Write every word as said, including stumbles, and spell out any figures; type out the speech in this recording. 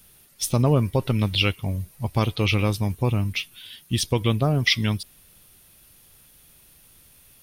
"Stanąłem potem nad rzeką, oparty o żelazną poręcz, i spoglądałem w szumiące